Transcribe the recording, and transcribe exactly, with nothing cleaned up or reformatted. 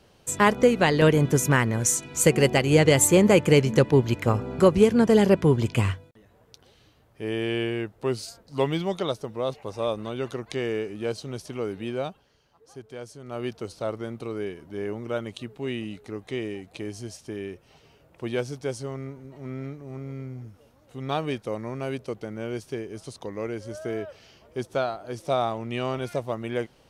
Arte y valor en tus manos. Secretaría de Hacienda y Crédito Público. Gobierno de la República. Eh, pues lo mismo que las temporadas pasadas, ¿no? Yo creo que ya es un estilo de vida. Se te hace un hábito estar dentro de, de un gran equipo y creo que, que es este, pues ya se te hace un, un, un, un hábito, ¿no? Un hábito tener este, estos colores, este, esta, esta unión, esta familia.